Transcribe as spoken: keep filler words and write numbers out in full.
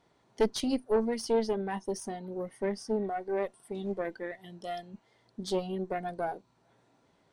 The chief overseers of Mattheson were firstly Margaret Freinberger and then Jane Barnegat.